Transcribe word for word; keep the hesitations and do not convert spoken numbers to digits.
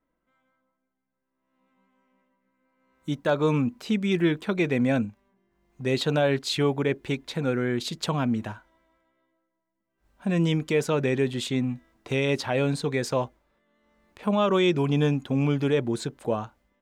이따금 티비를 켜게 되면 내셔널 지오그래픽 채널을 시청합니다. 하느님께서 내려주신 대자연 속에서 평화로이 노니는 동물들의 모습과